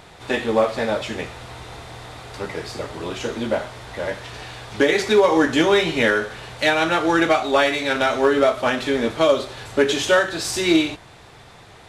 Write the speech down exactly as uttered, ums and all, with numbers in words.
Take your left hand out to your knee. Okay, sit up really straight with your back. Okay. Basically what we're doing here, and I'm not worried about lighting, I'm not worried about fine-tuning the pose, but you start to see